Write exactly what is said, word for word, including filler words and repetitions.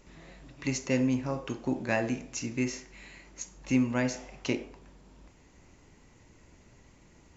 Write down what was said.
Please Tell Me How to Cook Garlic Chives Steamed Rice Cake